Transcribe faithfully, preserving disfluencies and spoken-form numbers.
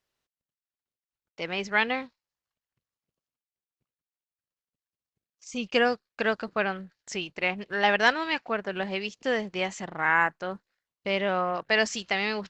¿De Maze Runner? Sí, creo, creo que fueron, sí, tres. La verdad no me acuerdo, los he visto desde hace rato, pero, pero sí, también me